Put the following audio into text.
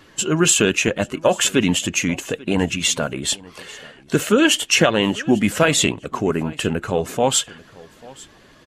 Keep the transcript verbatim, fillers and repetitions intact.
a researcher at the Oxford Institute for Energy Studies. The first challenge we'll be facing, according to Nicole Foss,